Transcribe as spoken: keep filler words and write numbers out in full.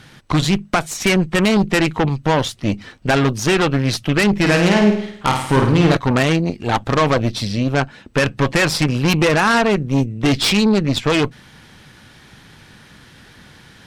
così pazientemente ricomposti dallo zelo degli studenti iraniani a fornire a Khomeini la prova decisiva per potersi liberare di decine di suoi